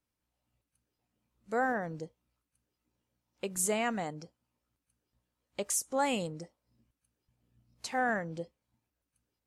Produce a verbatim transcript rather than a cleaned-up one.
burned, examined, explained, turned.